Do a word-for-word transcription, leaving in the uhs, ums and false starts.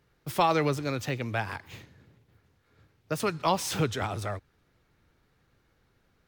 the father wasn't going to take him back. That's what also drives our